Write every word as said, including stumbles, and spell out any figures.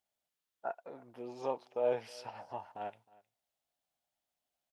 أ بالضبط أيوه الصراحة.